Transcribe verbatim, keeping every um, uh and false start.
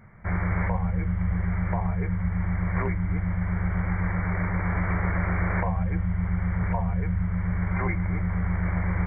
Five, five, three, five, five, three.